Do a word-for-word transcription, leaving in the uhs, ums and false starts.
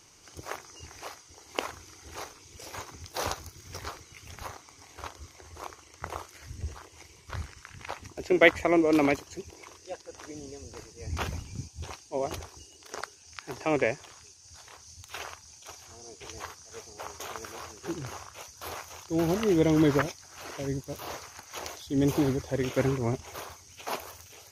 Chúng bách salon bọn làm máy chụp chúng. Ủa? Hẳn thang rẻ. Tunggu hon ini barang mereka, tarik apa? Simen ini juga tarik barang doang.